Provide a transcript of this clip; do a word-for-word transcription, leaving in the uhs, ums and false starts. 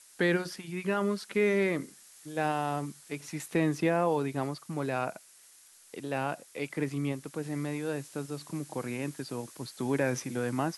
Pero sí, digamos que la existencia o digamos como la, la, el crecimiento pues en medio de estas dos como corrientes o posturas y lo demás